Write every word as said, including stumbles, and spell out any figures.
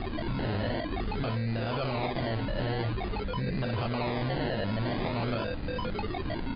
มัน